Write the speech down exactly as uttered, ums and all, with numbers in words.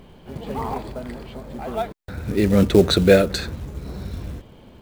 Everyone talks about